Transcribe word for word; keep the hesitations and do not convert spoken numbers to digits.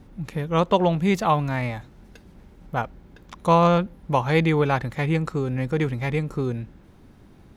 โอเคแล้วตกลงพี่จะเอาไงอ่ะแบบก็บอกให้ดิวเวลาถึงแค่เที่ยงคืนเลยก็ดิวถึงแค่เที่ยงคืน